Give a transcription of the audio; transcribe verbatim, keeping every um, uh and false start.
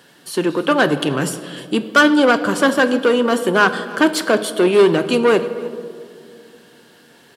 することができます。一般にはカササギと言いますが、カチカチという鳴き声